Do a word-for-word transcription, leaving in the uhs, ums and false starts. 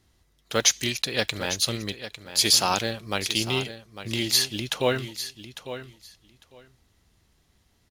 Dort spielte er gemeinsam mit Cesare Maldini, Nils Liedholm